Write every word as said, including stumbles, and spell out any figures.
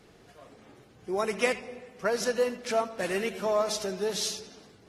You want to get President Trump at any cost, and this